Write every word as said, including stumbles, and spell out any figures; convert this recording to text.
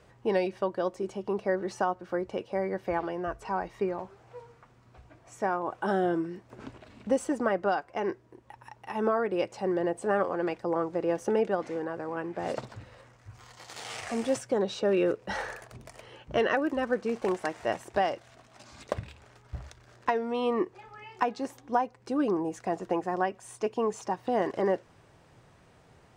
you know, you feel guilty taking care of yourself before you take care of your family, and that's how I feel. So, um, this is my book, and I'm already at ten minutes, and I don't want to make a long video, so maybe I'll do another one, but I'm just going to show you, and I would never do things like this, but, I mean, I just like doing these kinds of things. I like sticking stuff in, and it